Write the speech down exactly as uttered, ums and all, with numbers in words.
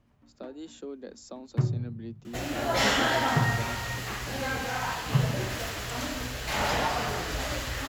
Studies show that sound sustainability